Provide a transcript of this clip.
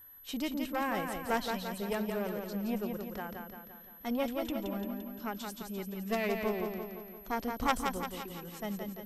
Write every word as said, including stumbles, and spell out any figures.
She didn't rise, blushing as a young girl at Geneva would have done, and yet Winterbourne, conscious that he had been very bold, thought it possible she was offended.